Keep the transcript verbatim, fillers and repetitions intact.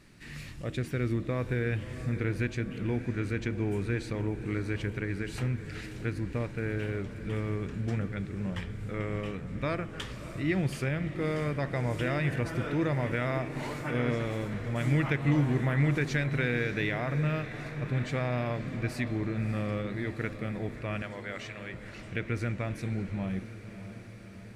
Aceste rezultate între zece, locurile zece douăzeci sau locurile zece treizeci sunt rezultate uh, bune pentru noi. Uh, dar e un semn că dacă am avea infrastructură, am avea uh, mai multe cluburi, mai multe centre de iarnă, atunci, desigur, în, eu cred că în opt ani am avea și noi reprezentanță mult mai